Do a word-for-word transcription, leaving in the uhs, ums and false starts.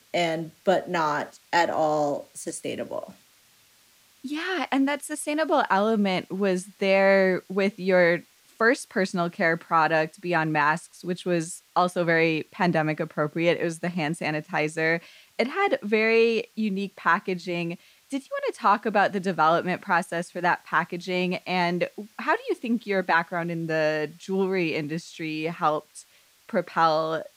and but not at all sustainable. Yeah, and that sustainable element was there with your first personal care product, Beyond Masks, which was also very pandemic appropriate. It was the hand sanitizer. It had very unique packaging. Did you want to talk about the development process for that packaging? And how do you think your background in the jewelry industry helped propel